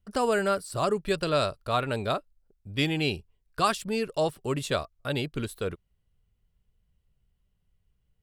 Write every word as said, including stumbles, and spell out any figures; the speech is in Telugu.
వాతావరణ సారూప్యతల కారణంగా దీనిని కాశ్మీర్ ఆఫ్ ఒడిషా అని పిలుస్తారు.